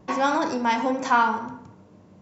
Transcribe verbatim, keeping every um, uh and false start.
is well known in my hometown